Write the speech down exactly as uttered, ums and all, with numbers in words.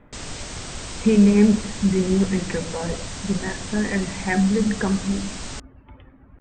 He named the new enterprise the Mason and Hamlin Company.